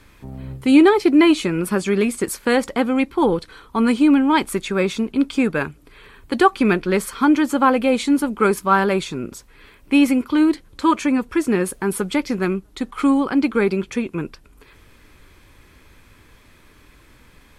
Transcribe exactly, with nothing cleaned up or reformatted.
The United Nations has released its first ever report on the human rights situation in Cuba. The document lists hundreds of allegations of gross violations. These include torturing of prisoners and subjecting them to cruel and degrading treatment.